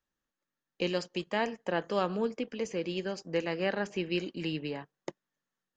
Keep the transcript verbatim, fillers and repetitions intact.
El hospital trató a múltiples heridos de la Guerra Civil Libia.